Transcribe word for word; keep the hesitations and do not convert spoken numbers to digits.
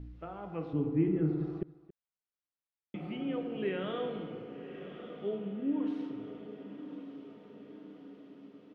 pastava as ovelhas de seu e vinha um leão ou um urso